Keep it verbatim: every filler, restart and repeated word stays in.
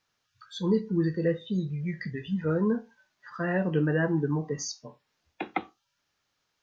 Son épouse était la fille du duc de Vivonne, frère de madame de Montespan.